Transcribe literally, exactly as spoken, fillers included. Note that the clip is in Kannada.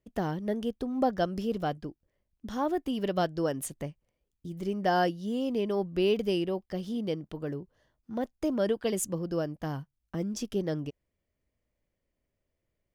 ಸಂಗೀತ ನಂಗೆ ತುಂಬಾ ಗಂಭೀರ್ವಾದ್ದು, ಭಾವತೀವ್ರವಾದ್ದು ಅನ್ಸತ್ತೆ. ಇದ್ರಿಂದ ಏನೇನೋ ಬೇಡ್ದೇ ಇರೋ ಕಹಿ ನೆನ್ಪುಗಳು ಮತ್ತೆ ಮರುಕಳಿಸ್ಬಹುದು ಅಂತ ಅಂಜಿಕೆ ನಂಗೆ.